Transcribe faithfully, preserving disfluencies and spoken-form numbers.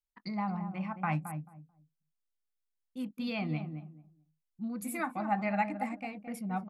la bandeja paisa. Y tiene muchísimas cosas. De verdad que te vas a quedar impresionado